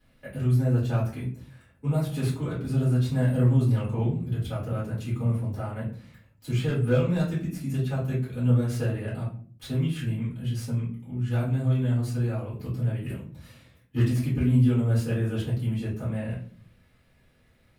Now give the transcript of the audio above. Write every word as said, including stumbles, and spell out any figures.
Různé začátky. U nás v Česku epizoda začne rovnou znělkou, kde přátelé tančí kolem fontány, což je velmi atypický začátek nové série a přemýšlím, že jsem u žádného jiného seriálu toto neviděl. Že vždycky první díl nové série začne tím, že tam je